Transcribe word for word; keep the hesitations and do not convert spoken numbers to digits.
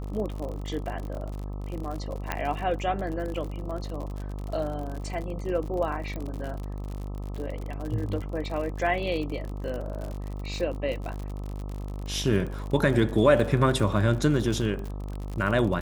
木头制版的乒乓球拍，然后还有专门的那种乒乓球呃餐厅俱乐部啊什么的，对，然后就是都是会稍微专业一点的设备吧。是我感觉国外的乒乓球好像真的就是拿来玩